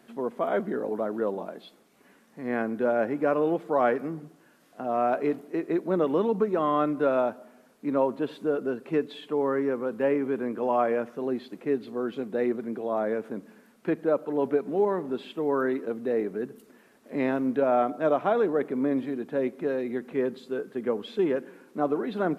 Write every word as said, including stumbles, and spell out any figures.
for a five-year-old, I realized. And uh, he got a little frightened. Uh, it, it, it went a little beyond, uh, you know, just the, the kid's story of a David and Goliath, at least the kid's version of David and Goliath, and picked up a little bit more of the story of David. And, uh, and I highly recommend you to take uh, your kids to, to go see it. Now, the reason I'm